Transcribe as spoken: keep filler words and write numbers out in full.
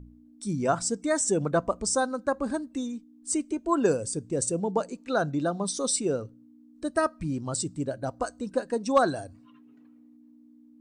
Kiah sentiasa mendapat pesanan tanpa henti. Siti pula sentiasa membuat iklan di laman sosial, tetapi masih tidak dapat tingkatkan jualan.